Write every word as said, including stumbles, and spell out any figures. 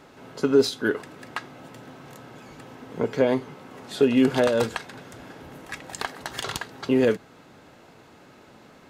to this screw. Okay, so you have you have